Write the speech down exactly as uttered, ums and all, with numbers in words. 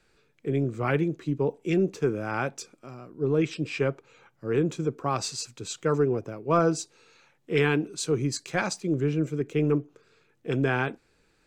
and inviting people into that uh, relationship or into the process of discovering what that was. And so he's casting vision for the kingdom, and that